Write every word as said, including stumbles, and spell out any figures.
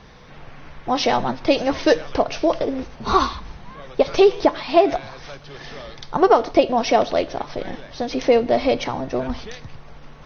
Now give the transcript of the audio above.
Martial, man, taking a foot touch. What? Ah, you take your head off. I'm about to take Martial's legs off here, since he failed the head challenge only.